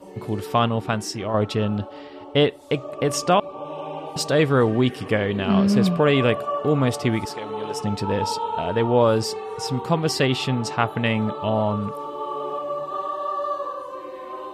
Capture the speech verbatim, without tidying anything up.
called Final Fantasy Origin. It it, it started just over a week ago now, mm. so it's probably like almost two weeks ago when you're listening to this. Uh, there was some conversations happening on